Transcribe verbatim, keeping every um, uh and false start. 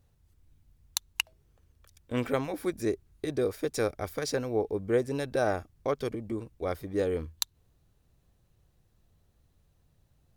Nkramofo dze Eid al-Fitr afahyɛ no wɔ obiradzi no da a ɔtɔ do du wɔ afe biara mu.